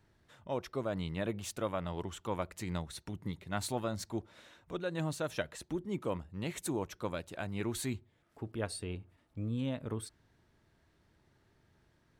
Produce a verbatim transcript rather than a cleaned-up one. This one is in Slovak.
O očkovaní neregistrovanou ruskou vakcínou Sputnik na Slovensku. Podľa neho sa však Sputnikom nechcú očkovať ani Rusi. Kúpia si nie Rusi.